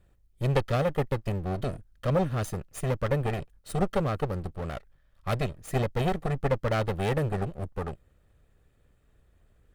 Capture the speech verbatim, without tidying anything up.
இந்த காலகட்டத்தின் போது கமல்ஹாசன் சில படங்களில் சுருக்கமாக வந்து போனார். அதில் சில பெயர் குறிப்பிடப்படாத வேடங்களும் உட்படும்.